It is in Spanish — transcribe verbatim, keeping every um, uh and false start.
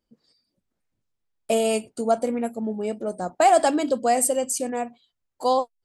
eh, tú vas a terminar como muy explotada. Pero también tú puedes seleccionar cosas